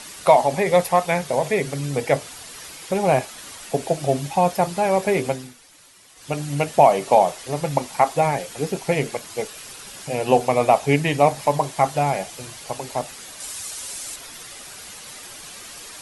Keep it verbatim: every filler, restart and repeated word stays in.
เกาะของพระเอกก็ช็อตนะแต่ว่าพระเอกมันเหมือนกับเขาเรียกว่าอะไรผมผมผมพอจำได้ว่าพระเอกมันมันมันปล่อยก่อนแล้วมันบังคับได้รู้สึกพระเอกมันแบบเออลงมาระดับพื้นดินแล้วเขาบังคับได้อะเขาบังคับ